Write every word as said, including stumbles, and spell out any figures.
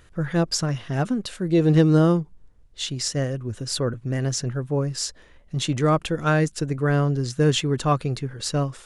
"Perhaps I haven't forgiven him, though," she said with a sort of menace in her voice, and she dropped her eyes to the ground as though she were talking to herself.